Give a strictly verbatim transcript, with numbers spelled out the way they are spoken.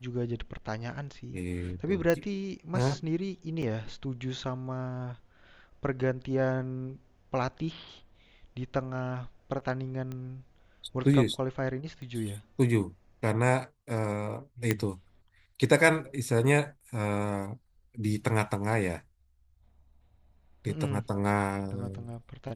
juga jadi pertanyaan sih. Gitu. Tapi berarti Mas Hah? sendiri ini ya setuju sama pergantian pelatih di tengah pertandingan World Cup Setuju, qualifier ini, setuju ya? setuju. Karena eh, itu kita kan istilahnya eh, di tengah-tengah ya, di Mm-mm. tengah-tengah Tengah-tengah pertandingan